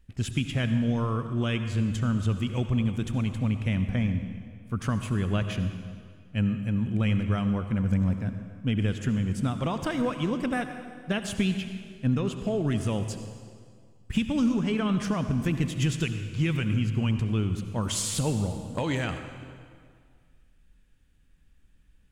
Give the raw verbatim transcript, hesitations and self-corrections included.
the speech had more legs in terms of the opening of the twenty twenty campaign for Trump's reelection and, and laying the groundwork and everything like that. Maybe that's true, maybe it's not. But I'll tell you what, you look at that, that speech and those poll results, people who hate on Trump and think it's just a given he's going to lose are so wrong. Oh, yeah.